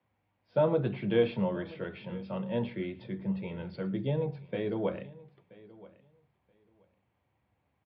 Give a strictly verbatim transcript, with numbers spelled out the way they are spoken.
Some of the traditional restrictions on entry to cantinas are beginning to fade away.